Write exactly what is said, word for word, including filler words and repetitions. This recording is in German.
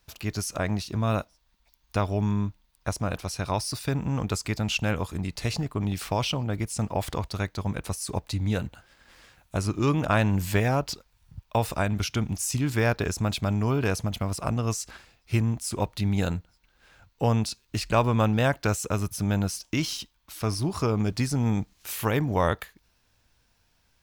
geht es eigentlich immer darum, erstmal etwas herauszufinden und das geht dann schnell auch in die Technik und in die Forschung. Da geht es dann oft auch direkt darum, etwas zu optimieren. Also irgendeinen Wert auf einen bestimmten Zielwert, der ist manchmal null, der ist manchmal was anderes, hin zu optimieren. Und ich glaube, man merkt, dass also zumindest ich versuche mit diesem Framework